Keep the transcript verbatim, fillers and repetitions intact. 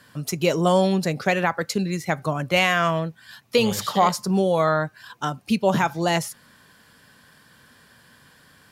to get loans and credit opportunities have gone down. Things oh, cost more. Uh, people have less